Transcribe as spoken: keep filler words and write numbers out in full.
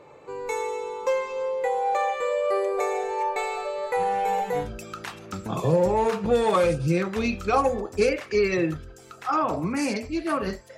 Oh boy, here we go. It is, oh man, you know, this,